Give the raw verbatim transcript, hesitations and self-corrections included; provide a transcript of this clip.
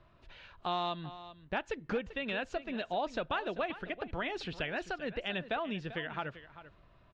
Um, that's a good thing, and that's something that also, by the way, forget the brands for a second. That's something that the N F L needs to figure out how to